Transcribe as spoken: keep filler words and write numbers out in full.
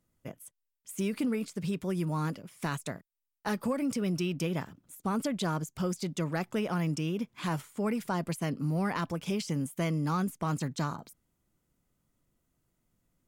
so you can reach the people you want faster. According to Indeed data, sponsored jobs posted directly on Indeed have forty-five percent more applications than non-sponsored jobs.